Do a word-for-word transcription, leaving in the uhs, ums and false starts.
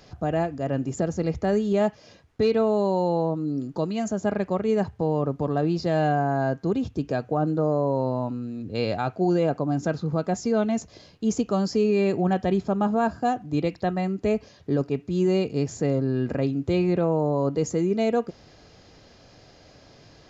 para garantizarse la estadía, pero um, comienza a hacer recorridas por, por la villa turística cuando um, eh, acude a comenzar sus vacaciones, y si consigue una tarifa más baja, directamente lo que pide es el reintegro de ese dinero.